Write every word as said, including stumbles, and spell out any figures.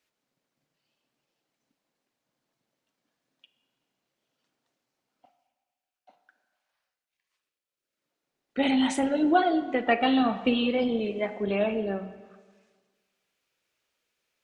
Pero en la selva igual te atacan los tigres y las culebras y los...